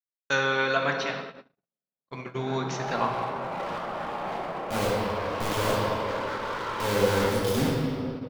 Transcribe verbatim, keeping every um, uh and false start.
Heu, la matière, comme l'eau et cetera. Alors, déjà, heu, du coup